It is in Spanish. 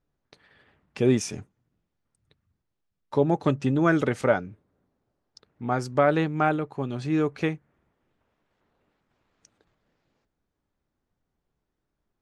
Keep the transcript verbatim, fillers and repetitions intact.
¿Qué dice? ¿Cómo continúa el refrán? Más vale malo conocido que...